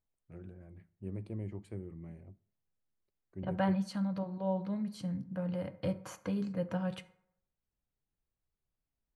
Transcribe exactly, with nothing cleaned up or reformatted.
Öyle yani. Yemek yemeyi çok seviyorum ben ya. Günde Ya ben İç Anadolu olduğum için böyle et değil de daha çok